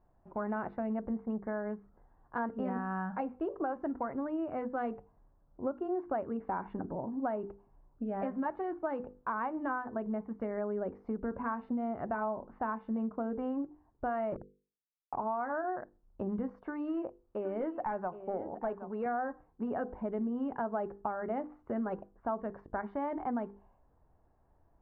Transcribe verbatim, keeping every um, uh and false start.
We're not showing up in sneakers. Um, and yeah. I think most importantly is, like, looking slightly fashionable. Like, yes. as much as, like, I'm not, like, necessarily, like, super passionate about fashion and clothing, but our industry is as a whole. Like, we are the epitome of, like, artists and, like, self-expression. And, like,